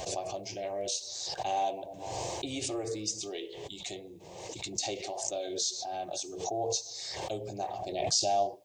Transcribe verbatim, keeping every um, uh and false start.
five hundred errors. Um, either of these three, you can you can take off those um, as a report, open that up in Excel,